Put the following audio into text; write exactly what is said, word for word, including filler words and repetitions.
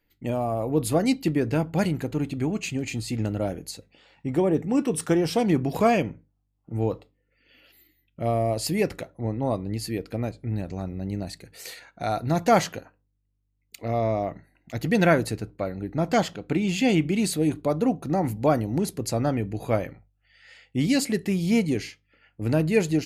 Вот звонит тебе, да, парень, который тебе очень-очень сильно нравится. И говорит, мы тут с корешами бухаем. Вот. Светка, ну ладно, не Светка, Настя, нет, ладно, не Настя. Наташка, а тебе нравится этот парень? Говорит, Наташка, приезжай и бери своих подруг к нам в баню, мы с пацанами бухаем. И если ты едешь в надежде,